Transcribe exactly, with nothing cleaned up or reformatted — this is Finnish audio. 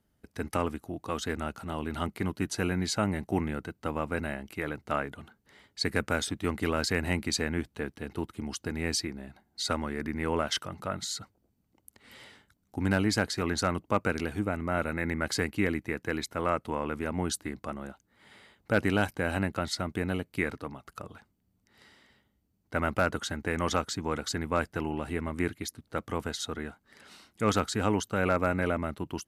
Etten talvikuukausien aikana olin hankkinut itselleni sangen kunnioitettavaa venäjän kielen taidon sekä päässyt jonkinlaiseen henkiseen yhteyteen tutkimusteni esineen, Samojedini Olaškan kanssa. Kun minä lisäksi olin saanut paperille hyvän määrän enimmäkseen kielitieteellistä laatua olevia muistiinpanoja, päätin lähteä hänen kanssaan pienelle kiertomatkalle. Tämän päätöksen tein osaksi voidakseni vaihtelulla hieman virkistyttää professoria ja osaksi halusta elävään elämään tutustua